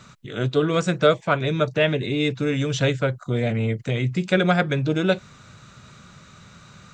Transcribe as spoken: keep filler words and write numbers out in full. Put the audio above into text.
تقول له مثلا انت واقف عن الائمه بتعمل ايه طول اليوم، شايفك يعني بت- تيجي تكلم واحد من دول يقول لك